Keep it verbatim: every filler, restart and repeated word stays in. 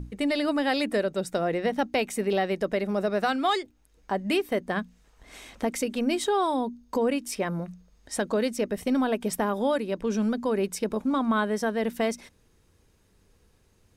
Γιατί είναι λίγο μεγαλύτερο το story. Δεν θα παίξει δηλαδή το περίφημο «The Pedon Mall». Αντίθετα, θα ξεκινήσω κορίτσια μου. Στα κορίτσια απευθύνομαι, αλλά και στα αγόρια που ζουν με κορίτσια, που έχουν μαμάδες, αδερφές.